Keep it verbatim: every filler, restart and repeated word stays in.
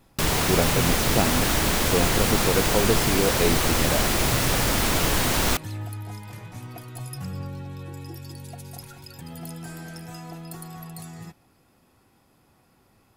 Durante muchos años fue un profesor empobrecido e itinerante.